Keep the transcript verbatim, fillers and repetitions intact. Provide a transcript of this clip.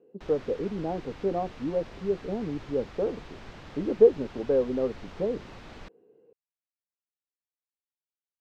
for up to eighty-nine percent off U S P S and U P S services, so your business will barely notice the change.